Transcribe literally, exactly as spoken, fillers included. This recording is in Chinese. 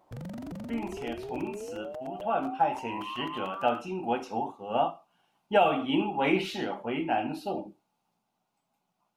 并且从此不断派遣使者到金国求和，要迎韦氏回南宋。